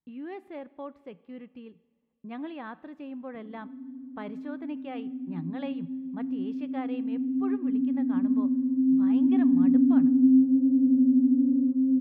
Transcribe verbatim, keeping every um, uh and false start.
U S airport സെക്യൂരിറ്റിയിൽ ഞങ്ങൾ യാത്ര ചെയ്യുമ്പോഴെല്ലാം പരിശോധനയ്ക്കായി ഞങ്ങളെയും മറ്റ് ഏഷ്യക്കാരെയും എപ്പോഴും വിളിക്കുന്ന കാണുമ്പോൾ ഭയങ്കര മടുപ്പാണ്.